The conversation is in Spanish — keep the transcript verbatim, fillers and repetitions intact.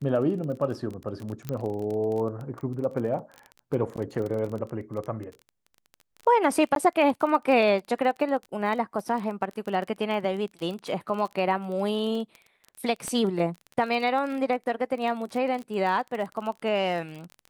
Me la vi y no me pareció, me pareció mucho mejor El Club de la Pelea, pero fue chévere verme la película también. Bueno, sí, pasa que es como que yo creo que lo- una de las cosas en particular que tiene David Lynch es como que era muy flexible. También era un director que tenía mucha identidad, pero es como que